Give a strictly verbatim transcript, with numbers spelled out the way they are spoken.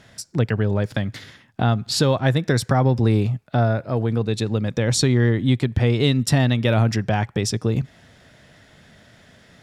like a real life thing. Um, so I think there's probably a, a Wingle digit limit there. So you're, you could pay in ten and get a hundred back basically.